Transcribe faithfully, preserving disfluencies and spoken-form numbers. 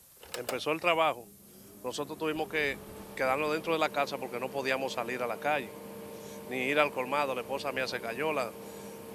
Empezó el trabajo, nosotros tuvimos que quedarnos dentro de la casa porque no podíamos salir a la calle, ni ir al colmado. La esposa mía se cayó, la,